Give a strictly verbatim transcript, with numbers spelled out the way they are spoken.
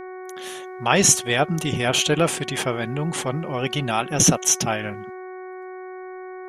Meist werben die Hersteller für die Verwendung von Original-Ersatzteilen.